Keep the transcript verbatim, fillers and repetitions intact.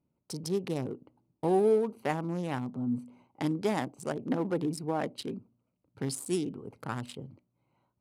to dig out old family albums and dance like nobody's watching. Proceed with caution.